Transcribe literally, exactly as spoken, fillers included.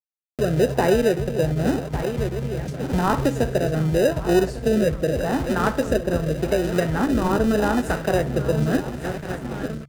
வந்து தயிர் எடுத்துக்கோங்க. நாட்டு சர்க்கரை வந்து ஒரு ஸ்பூன் எடுத்துருக்கேன். நாட்டு சர்க்கரை உங்ககிட்ட இல்லைன்னா நார்மலான சர்க்கரை எடுத்துக்கோங்க.